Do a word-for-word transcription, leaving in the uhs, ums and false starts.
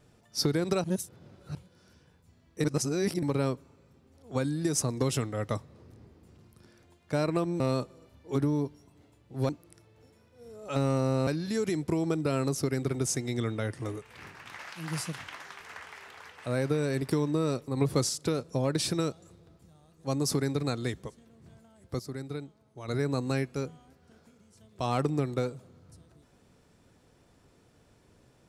സുരേന്ദ്ര എനിക്ക് പറഞ്ഞാൽ വലിയ സന്തോഷമുണ്ട് കേട്ടോ. കാരണം ഒരു വലിയൊരു ഇമ്പ്രൂവ്മെൻ്റാണ് സുരേന്ദ്രൻ്റെ സിംഗിങ്ങിൽ ഉണ്ടായിട്ടുള്ളത്. അതായത് എനിക്ക് തോന്നുന്നു നമ്മൾ ഫസ്റ്റ് ഓഡിഷന് വന്ന സുരേന്ദ്രനല്ല ഇപ്പം. ഇപ്പം സുരേന്ദ്രൻ വളരെ നന്നായിട്ട് പാടുന്നുണ്ട്.